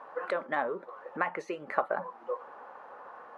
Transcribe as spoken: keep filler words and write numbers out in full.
don't know, magazine cover.